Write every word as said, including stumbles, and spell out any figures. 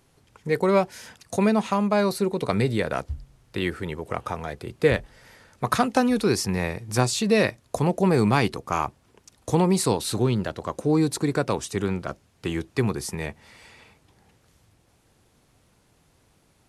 でこれは米の販売をすることがメディアだっていうふうに僕ら考えていて、まあ、簡単に言うとですね、雑誌でこの米うまいとかこの味噌すごいんだとかこういう作り方をしてるんだって言ってもですね、